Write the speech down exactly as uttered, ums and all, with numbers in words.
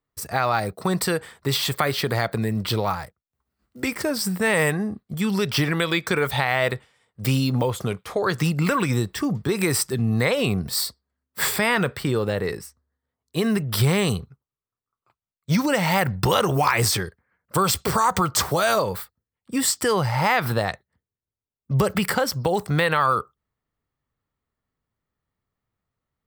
ally Quinta, this fight should have happened in July. Because then you legitimately could have had the most notorious, the literally the two biggest names, fan appeal that is, in the game. You would have had Budweiser versus Proper twelve. You still have that. But because both men are